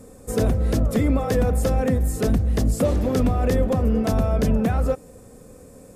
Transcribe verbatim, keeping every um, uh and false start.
Ты моя царица, сок мой Марья Ивановна.